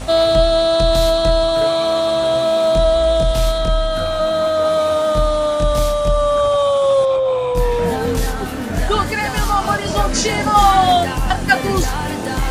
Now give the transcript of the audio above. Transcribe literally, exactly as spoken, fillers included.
do Grêmio Novo Horizontino.